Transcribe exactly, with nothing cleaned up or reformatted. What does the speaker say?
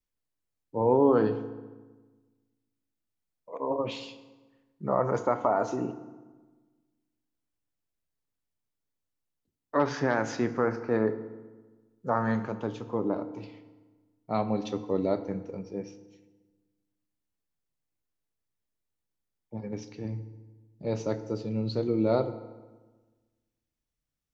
Uy, uy. No, no está fácil. O sea, sí, pues que a mí me encanta el chocolate. Amo el chocolate, entonces es que, exacto, sin un celular.